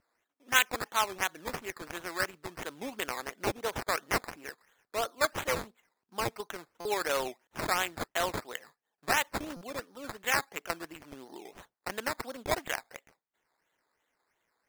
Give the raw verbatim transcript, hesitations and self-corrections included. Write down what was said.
Not going to probably happen this year because there's already been some movement on it. Maybe they'll start next year. But let's say Michael Conforto signs elsewhere. That team wouldn't lose a draft pick under these new rules, and the Mets wouldn't get a draft pick.